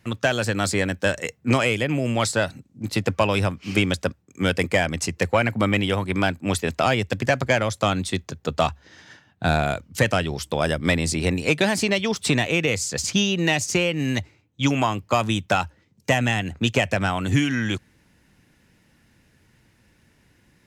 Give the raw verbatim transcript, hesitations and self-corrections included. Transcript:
tällaisen asian, että no eilen muun muassa nyt sitten palo ihan viimeistä myöten käämit sitten, kun aina kun mä menin johonkin, mä muistin, että ai, että pitääpä käydä ostaa nyt sitten tota ää, fetajuustoa ja menin siihen. Niin eiköhän siinä just siinä edessä, siinä sen juman kavita tämän, mikä tämä on, hylly.